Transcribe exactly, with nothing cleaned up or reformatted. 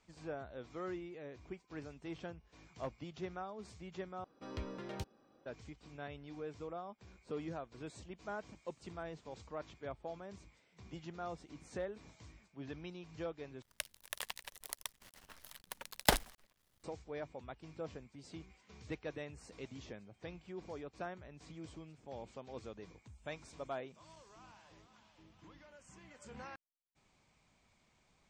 This is a, a very uh, quick presentation of D J Mouse. D J Mouse at fifty-nine U S dollar. So you have the sleep mat optimized for scratch performance, D J Mouse itself with the mini jog and the software for Macintosh and P C, Decadence Edition. Thank you for your time and see you soon for some other demo. Thanks, bye bye. All right. We're gonna see it tonight.